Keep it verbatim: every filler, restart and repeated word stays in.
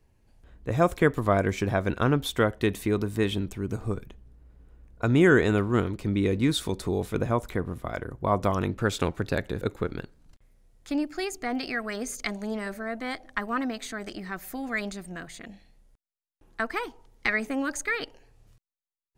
The healthcare provider should have an unobstructed field of vision through the hood. A mirror in the room can be a useful tool for the healthcare provider while donning personal protective equipment. Can you please bend at your waist and lean over a bit? I want to make sure that you have full range of motion. Okay, everything looks great.